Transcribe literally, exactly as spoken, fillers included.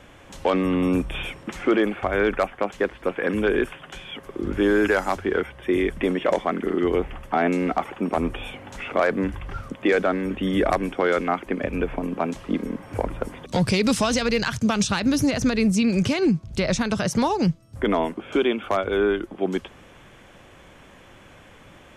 Und für den Fall, dass das jetzt das Ende ist, will der H P F C, dem ich auch angehöre, einen achten Band schreiben, der dann die Abenteuer nach dem Ende von Band sieben fortsetzt. Okay, bevor Sie aber den achten Band schreiben, müssen Sie erstmal den siebten kennen. Der erscheint doch erst morgen. Genau, für den Fall, womit